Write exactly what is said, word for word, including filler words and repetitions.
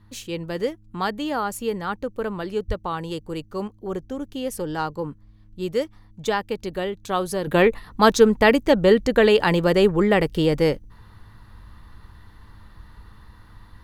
என்பது மத்திய ஆசிய நாட்டுப்புற மல்யுத்த பாணியைக் குறிக்கும் ஒரு துருக்கிய சொல்லாகும், இது ஜாக்கெட்டுகள், ட்ரவுசர்கள் மற்றும் தடித்த பெல்ட்டுகளை அணிவதை உள்ளடக்கியது.